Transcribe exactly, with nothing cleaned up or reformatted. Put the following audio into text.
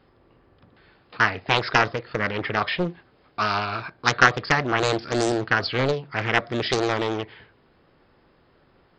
Hi, thanks Karthik for that introduction. Uh, like Karthik said, my name's Amin Kazrani. I head up the machine learning